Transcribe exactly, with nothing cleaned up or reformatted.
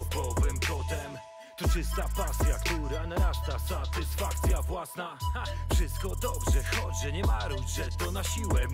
Powym kotem to czysta pasja, która narasta, satysfakcja własna. Ha, wszystko dobrze, chodź, że nie marudź, że to na siłę.